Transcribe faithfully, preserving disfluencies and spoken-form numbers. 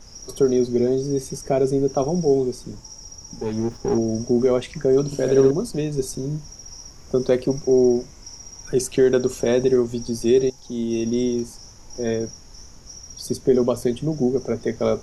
os torneios grandes, esses caras ainda estavam bons, assim. Daí o, o Guga, eu acho que ganhou do Federer algumas vezes, assim. Tanto é que o, o, a esquerda do Federer, eu ouvi dizer que ele é, se espelhou bastante no Guga para ter aquela